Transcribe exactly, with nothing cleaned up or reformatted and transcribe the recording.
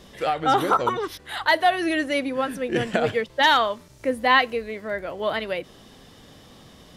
I was with him. I thought I was gonna say if you want something done, yeah. do it yourself, because that gives me vertigo. Well, anyway.